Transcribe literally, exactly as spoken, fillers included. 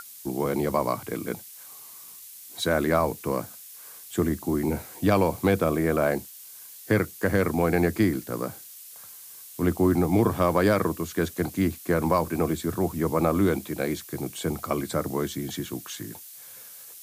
luen ja vavahdellen. Sääli autoa. Se oli kuin jalo metallieläin, herkkä, hermoinen ja kiiltävä. Oli kuin murhaava jarrutus kesken kiihkeän vauhdin olisi ruhjovana lyöntinä iskenyt sen kallisarvoisiin sisuksiin.